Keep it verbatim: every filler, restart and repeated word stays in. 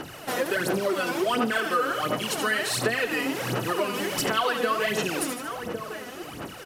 If there's more than one member of each branch standing, we're going to tally donations